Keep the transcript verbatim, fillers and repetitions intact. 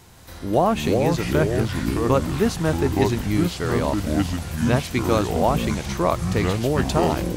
Washing is effective, but this method isn't used very often. That's because washing a truck takes more time